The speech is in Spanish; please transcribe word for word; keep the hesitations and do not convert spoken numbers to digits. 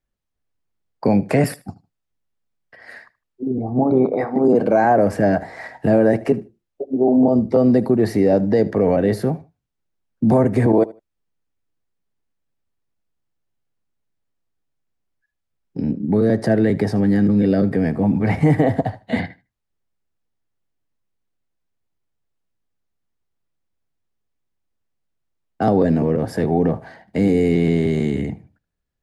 Con queso. Y Es muy, es muy raro, o sea, la verdad es que tengo un montón de curiosidad de probar eso, porque bueno, voy a echarle queso mañana a un helado que me compre. Ah, bueno, bro, seguro. Eh,